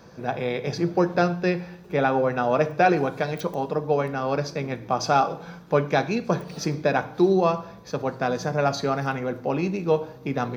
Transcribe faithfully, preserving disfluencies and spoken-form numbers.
Eh, es importante que la gobernadora esté, al igual que han hecho otros gobernadores en el pasado, porque aquí pues se interactúa, se fortalecen relaciones a nivel político y también